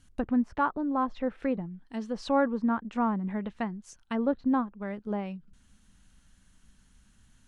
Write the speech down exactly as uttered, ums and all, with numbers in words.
But when Scotland lost her freedom, as the sword was not drawn in her defence, I looked not where it lay.